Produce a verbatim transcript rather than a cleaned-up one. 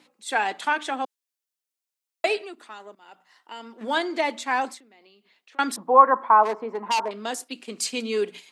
talk show host. Great new column up, um, One Dead Child Too Many, Trump's border policies and how they must be continued